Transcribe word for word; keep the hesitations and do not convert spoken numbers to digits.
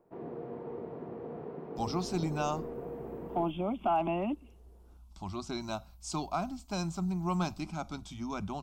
Bonjour, Selina. Bonjour, Simon. Bonjour, Selina. So I understand something romantic happened to you. I don't